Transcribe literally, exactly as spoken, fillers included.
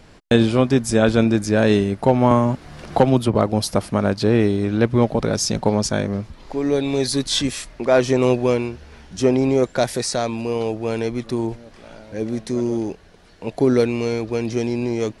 J'en te dis, j'en te dis, et comment comment tu pas un staff manager et les premiers contrats signé comment ça même. Colonne moi autres chiffres, engagé non bon Johnny New York a fait ça moi bon et puis tout et puis tout en colonne moi bon Johnny New York